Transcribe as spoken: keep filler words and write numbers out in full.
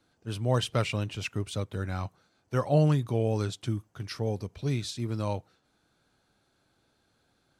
There's more special interest groups out there now. Their only goal is to control the police, even though